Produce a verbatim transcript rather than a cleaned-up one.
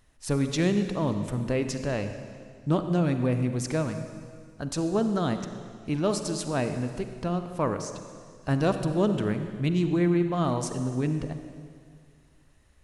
So he journeyed on from day to day, not knowing where he was going, until one night he lost his way in a thick dark forest, and after wandering many weary miles in the wind